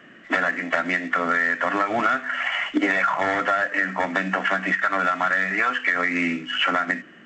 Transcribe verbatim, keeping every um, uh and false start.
del Ayuntamiento de Torrelaguna y dejó el convento franciscano de la Madre de Dios, que hoy solamente